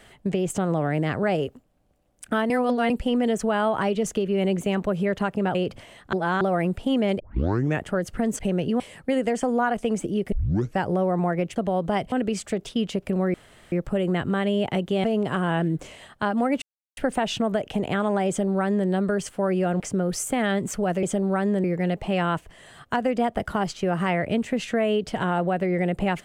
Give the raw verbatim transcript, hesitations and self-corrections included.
based on lowering that rate. On your lowering payment as well, I just gave you an example here talking about rate, uh, lowering payment, lowering that towards principal payment. You really, there's a lot of things that you can do with that lower mortgage, but you want to be strategic in where you're putting that money. Again, um, uh, mortgage professional that can analyze and run the numbers for you on what makes most sense, whether it's and run them, you're going to pay off other debt that costs you a higher interest rate, uh, whether you're going to pay off